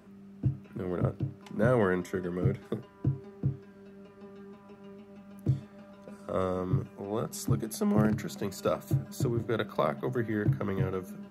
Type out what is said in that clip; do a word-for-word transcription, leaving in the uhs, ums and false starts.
No, we're not. Now we're in trigger mode. um, let's look at some more interesting stuff. So we've got a clock over here coming out of